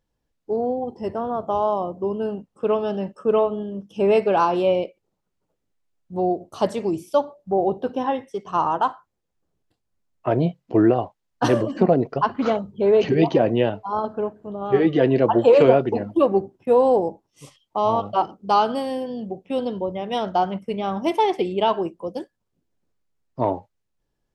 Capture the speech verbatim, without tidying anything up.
오, 대단하다. 너는 그러면은 그런 계획을 아예 뭐 가지고 있어? 뭐 어떻게 할지 다 알아? 아니, 몰라. 내 목표라니까? 아, 그냥 계획이야? 계획이 아니야. 아, 그렇구나. 계획이 아니라 아, 계획, 목표야, 그냥. 목표, 목표. 아, 어, 나, 나는 목표는 뭐냐면 나는 그냥 회사에서 일하고 있거든? 어.